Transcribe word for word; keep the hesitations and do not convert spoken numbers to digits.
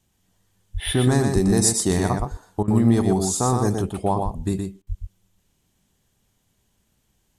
Chemin des Nesquières au numéro cent vingt-trois B